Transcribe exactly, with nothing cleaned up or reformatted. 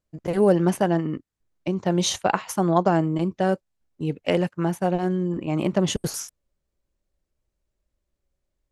دول مثلا انت مش في احسن وضع ان انت يبقى لك مثلا، يعني انت مش